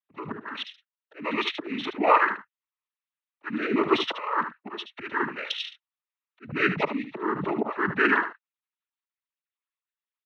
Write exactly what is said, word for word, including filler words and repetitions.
the rivers, and on the springs of water. The name of the star was bitterness. It made Bunny burn the water bitter.